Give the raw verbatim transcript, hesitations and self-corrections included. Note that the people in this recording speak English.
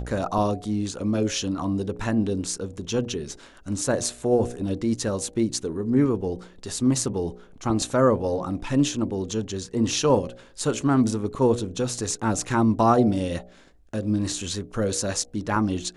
argues a motion on the dependence of the judges and sets forth in a detailed speech that removable, dismissible, transferable and pensionable judges, in short, such members of a court of justice as can by mere administrative process be damaged